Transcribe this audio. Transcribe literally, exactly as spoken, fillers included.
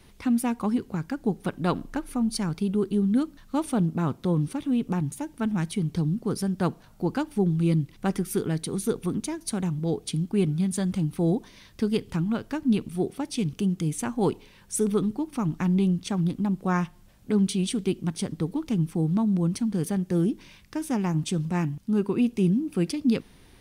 tham gia có hiệu quả các cuộc vận động, các phong trào thi đua yêu nước, góp phần bảo tồn, phát huy bản sắc văn hóa truyền thống của dân tộc, của các vùng miền và thực sự là chỗ dựa vững chắc cho Đảng bộ, chính quyền, nhân dân thành phố thực hiện thắng lợi các nhiệm vụ phát triển kinh tế xã hội, giữ vững quốc phòng an ninh trong những năm qua. Đồng chí Chủ tịch Mặt trận Tổ quốc thành phố mong muốn trong thời gian tới, các già làng trưởng bản, người có uy tín với trách nhiệm